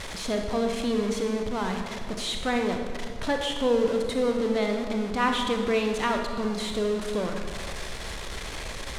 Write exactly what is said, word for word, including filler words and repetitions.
said Polyphemus in reply, but sprang up, clutched hold of two of the men, and dashed their brains out on the stone floor.